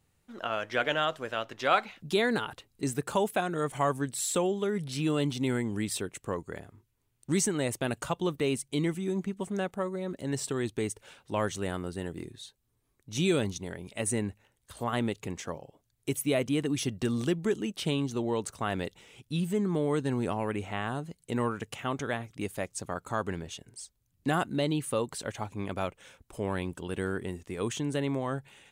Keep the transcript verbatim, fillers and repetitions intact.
Uh, Juggernaut without the jug? Gernot is the co-founder of Harvard's Solar Geoengineering Research Program. Recently, I spent a couple of days interviewing people from that program, and this story is based largely on those interviews. Geoengineering, as in climate control. It's the idea that we should deliberately change the world's climate even more than we already have in order to counteract the effects of our carbon emissions. Not many folks are talking about pouring glitter into the oceans anymore,